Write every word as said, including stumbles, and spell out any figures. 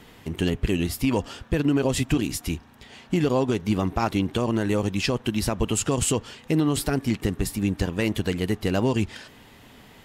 nel periodo estivo per numerosi turisti. Il rogo è divampato intorno alle ore diciotto di sabato scorso e nonostante il tempestivo intervento degli addetti ai lavori